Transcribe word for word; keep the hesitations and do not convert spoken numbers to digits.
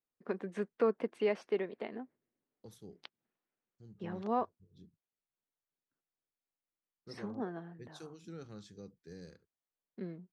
ほんとずっと徹夜してるみたいな。あ、そう。本当にそんなやば。感じ。だから、そうなんめっちゃ面だ。白い話があって、うん。